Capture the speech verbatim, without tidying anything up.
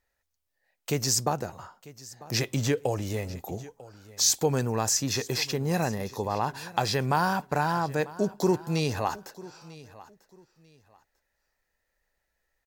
Keď zbadala, že ide o lienku, spomenula si, že ešte neraňajkovala a že má práve ukrutný hlad.